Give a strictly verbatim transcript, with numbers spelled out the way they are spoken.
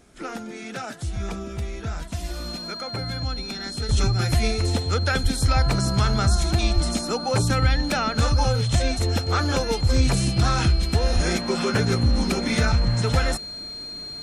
Plan without you, without you. Wake up every morning and I stretch up my feet. No time to slack, cause man must to eat. No go surrender, no go retreat. Man no go quit. Ah, hey, go go nigga, no be ya. So when it's